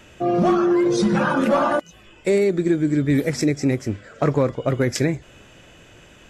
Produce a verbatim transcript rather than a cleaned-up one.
ए बिग्रियो बिग्रियो बिग्रियो एकछिन एकछिन एकछिन अर्को अर्को अर्को एकछिन है